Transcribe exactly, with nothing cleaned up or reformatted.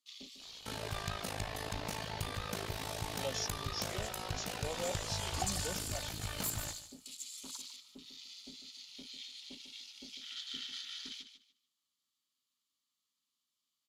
La solució es troba seguint dos passos.